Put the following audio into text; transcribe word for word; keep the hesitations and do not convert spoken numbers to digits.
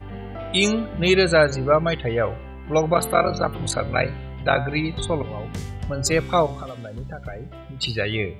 इं नैरोजा जिबा मायथाइयाव ब्लकबास्टार जाफुंसारनाय दागरि सल'आव मोनसे फाव खालामनायनि थाखाय मिथिजायो।